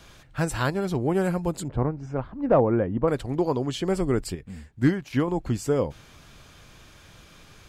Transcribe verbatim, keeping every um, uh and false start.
한 사 년에서 오 년에 한 번쯤 저런 짓을 합니다, 원래. 이번에 정도가 너무 심해서 그렇지. 음. 늘 쥐어놓고 있어요.